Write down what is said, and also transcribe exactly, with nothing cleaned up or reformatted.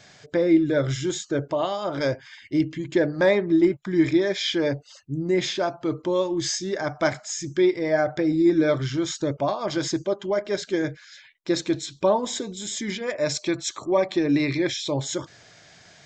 payent leur juste part euh, et puis que même les plus riches euh, n'échappent pas aussi à participer et à payer leur juste part. Je sais pas, toi, qu'est-ce que qu'est-ce que tu penses du sujet? Est-ce que tu crois que les riches sont sur